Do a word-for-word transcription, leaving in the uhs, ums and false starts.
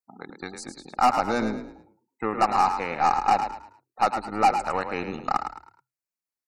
的一件事情啊，反正就让他黑啊，啊他就是烂才会黑你嘛。